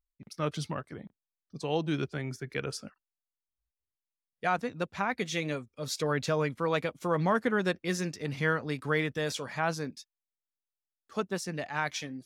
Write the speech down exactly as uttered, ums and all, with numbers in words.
It's not just marketing. Let's all do the things that get us there. Yeah, I think the packaging of, of storytelling for like a, for a marketer that isn't inherently great at this or hasn't put this into action